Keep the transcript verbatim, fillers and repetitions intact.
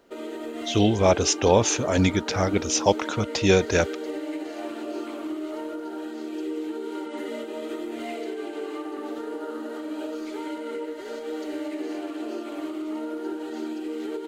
So war das Dorf für einige Tage das Hauptquartier der